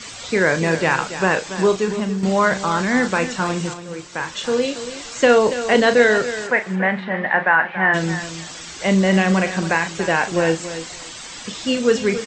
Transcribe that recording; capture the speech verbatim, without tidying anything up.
hero, no doubt, but we'll do him more honor by telling his story factually. So another quick mention about him, and then I want to come back to that, was he was